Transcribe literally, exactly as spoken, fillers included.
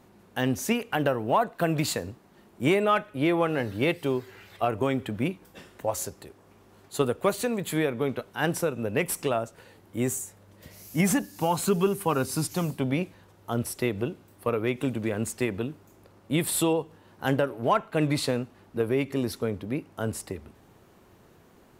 and see under what condition A zero, A one and A two are going to be positive. So the question which we are going to answer in the next class is, is it possible for a system to be unstable, for a vehicle to be unstable? If so, under what condition the vehicle is going to be unstable?